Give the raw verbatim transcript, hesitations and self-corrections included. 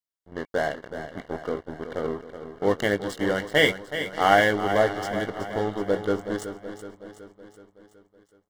submit that and people go through the code? Or can it just be like, hey, I would like to submit a proposal that does this,